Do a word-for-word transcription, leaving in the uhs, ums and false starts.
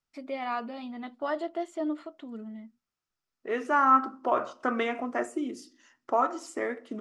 considerado ainda, né? Pode até ser no futuro, né? Exato, pode, também acontece isso. Pode ser que